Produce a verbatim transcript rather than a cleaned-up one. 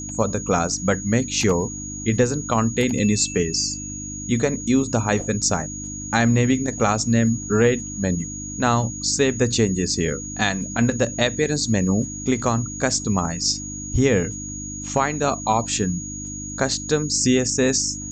for the class, but make sure it doesn't contain any space. You can use the hyphen sign. I am naming the class name Red Menu. Now save the changes here, and under the appearance menu, click on Customize. Here, find the option Custom C S S